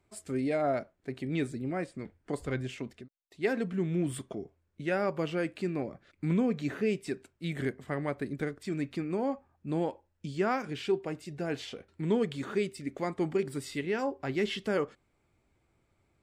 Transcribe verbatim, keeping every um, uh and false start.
я таким не занимаюсь, ну, просто ради шутки. Я люблю музыку, я обожаю кино. Многие хейтят игры формата интерактивное кино, но я решил пойти дальше. Многие хейтили Quantum Break за сериал, а я считаю...